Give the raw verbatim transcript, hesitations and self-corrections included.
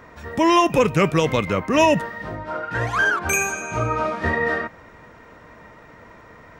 Plopperde, plopperde, plop.